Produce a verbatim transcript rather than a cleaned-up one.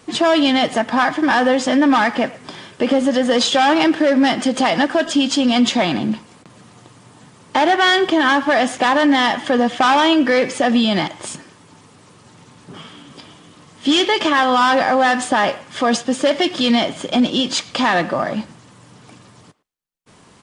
control units apart from others in the market because it is a strong improvement to technical teaching and training. Edibon can offer a SCADA net for the following groups of units. View the catalog or website for specific units in each category.